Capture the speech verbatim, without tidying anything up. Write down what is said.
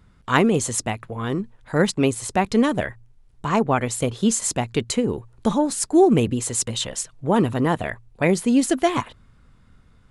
I may suspect one, Hurst may suspect another. Bywater said he suspected two. The whole school may be suspicious, one of another. Where's the use of that?